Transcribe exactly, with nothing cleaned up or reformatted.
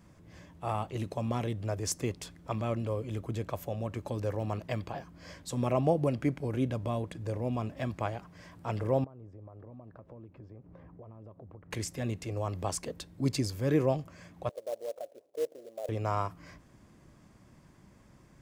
Uh, ilikuwa married na the state ambayo ndo ilikuja ka form what we call the Roman Empire. So mara mob when people read about the Roman Empire and Romanism and Roman Catholicism, wanaanza kuput Christianity in one basket, which is very wrong kwa sababu wakati state ilimari na